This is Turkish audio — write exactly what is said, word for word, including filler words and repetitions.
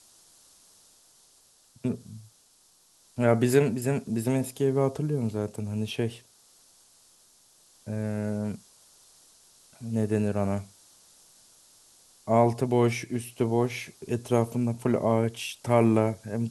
Ya bizim bizim bizim eski evi hatırlıyorum zaten, hani şey, eee, ne denir ona? Altı boş, üstü boş, etrafında full ağaç, tarla. Hem